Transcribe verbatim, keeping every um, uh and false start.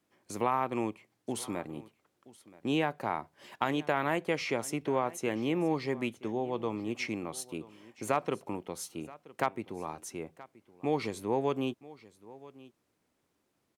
zvládnuť, usmerniť. Nijaká, ani tá najťažšia situácia nemôže byť dôvodom nečinnosti, zatrpknutosti, kapitulácie. Môže zdôvodniť